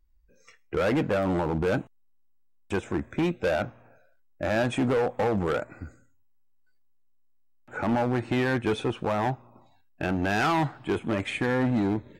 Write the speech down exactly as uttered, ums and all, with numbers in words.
Drag it down a little bit. Just repeat that as you go over it. Come over here just as well. And now just make sure you